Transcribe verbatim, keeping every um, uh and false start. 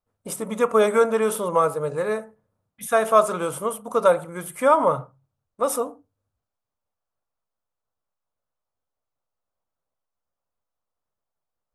İşte bir depoya gönderiyorsunuz malzemeleri. Bir sayfa hazırlıyorsunuz. Bu kadar gibi gözüküyor ama nasıl?